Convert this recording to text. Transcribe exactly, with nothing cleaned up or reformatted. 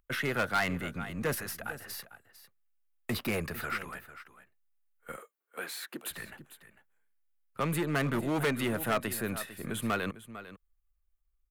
Scherereien wegen Ihnen, das ist alles. Ich gähnte verstohlen. Ja, was gibt's denn? Kommen Sie in mein Büro, wenn Sie hier fertig sind. Wir müssen mal in...